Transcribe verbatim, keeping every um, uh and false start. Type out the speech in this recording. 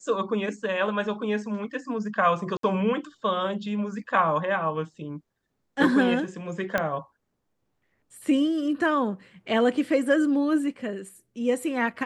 eu conheço ela, mas eu conheço muito esse musical, assim, que eu sou muito fã de musical, real, assim. Eu conheço Aham. esse musical. Sim, então, ela que fez as músicas. E assim, a, ca-